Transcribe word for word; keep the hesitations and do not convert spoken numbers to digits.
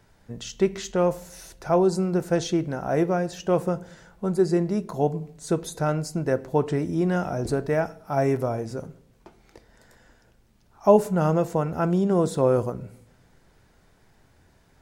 Stickstoff, tausende verschiedene Eiweißstoffe und sie sind die Grundsubstanzen der Proteine, also der Eiweiße. Aufnahme von Aminosäuren.